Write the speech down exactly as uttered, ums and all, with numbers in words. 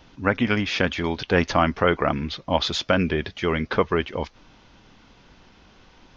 Regularly scheduled daytime programs are suspended during coverage of